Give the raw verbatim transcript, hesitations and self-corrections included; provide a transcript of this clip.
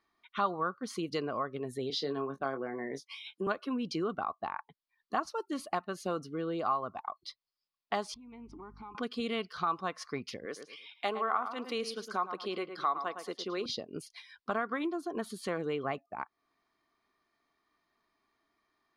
how we're perceived in the organization and with our learners, and what can we do about that? That's what this episode's really all about. As humans, we're complicated, complex creatures, and we're often faced with complicated, complex situations, but our brain doesn't necessarily like that.